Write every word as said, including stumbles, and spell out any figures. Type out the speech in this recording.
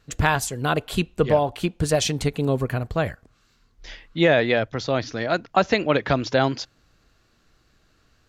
passer, not a keep the yeah. ball, keep possession ticking over kind of player. Yeah, yeah, precisely. I, I think what it comes down to